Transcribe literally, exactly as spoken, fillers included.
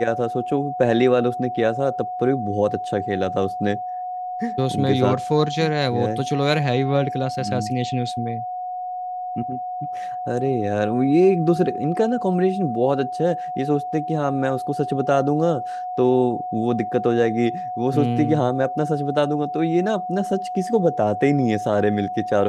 किया था, सोचो पहली बार उसने किया था तब पर भी बहुत अच्छा खेला था उसने। जो उसमें उनके साथ यॉर्ड फोर्जर है वो किया है। तो चलो यार है ही वर्ल्ड क्लास हम्म। असैसिनेशन उसमें। अरे यार वो ये एक दूसरे इनका ना कॉम्बिनेशन बहुत अच्छा है। ये सोचते कि हाँ मैं उसको सच बता दूंगा तो वो दिक्कत हो जाएगी, वो सोचती कि हम्म। हाँ मैं अपना सच बता दूंगा, तो ये ना अपना सच किसी को बताते ही नहीं है, सारे मिलके चारों